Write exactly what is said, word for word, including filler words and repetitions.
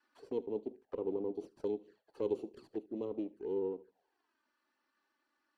přesně na to pravidla, na to spísané, třeba deset příspěvků má být uh,